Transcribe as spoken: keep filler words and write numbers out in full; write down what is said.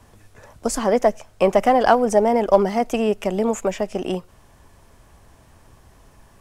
بص حضرتك، انت كان الاول زمان الامهات تيجي يتكلموا في مشاكل ايه؟